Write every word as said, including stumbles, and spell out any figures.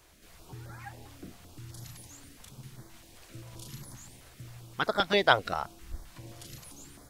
また隠れたんか。